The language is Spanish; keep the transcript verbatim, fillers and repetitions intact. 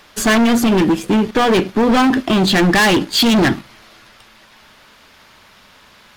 años en el distrito de Pudong en Shanghái, China.